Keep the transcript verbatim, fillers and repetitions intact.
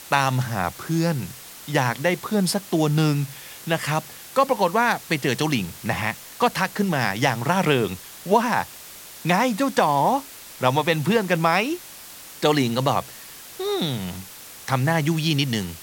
ตามหาเพื่อนอยากได้เพื่อนสักตัวหนึ่งนะครับก็ปรากฏว่าไปเจอเจ้าลิงนะฮะก็ทักขึ้นมาอย่างร่าเริงว่าไงเจ้าจ๋อเรามาเป็นเพื่อนกันไหมเจ้าลิงก็บอกอืมทำหน้ายุ่ยยี่นิดนึง